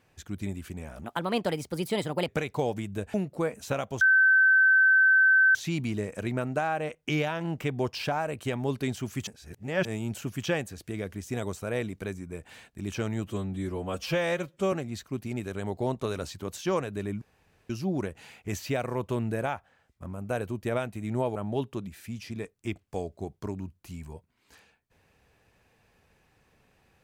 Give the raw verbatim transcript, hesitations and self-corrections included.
Scrutini di fine anno. No, al momento le disposizioni sono quelle pre-Covid. Comunque sarà possibile rimandare e anche bocciare chi ha molte insufficienze. Ne ha insufficienze, spiega Cristina Costarelli, preside del Liceo Newton di Roma. Certo, negli scrutini terremo conto della situazione, delle chiusure e si arrotonderà, ma mandare tutti avanti di nuovo sarà molto difficile e poco produttivo.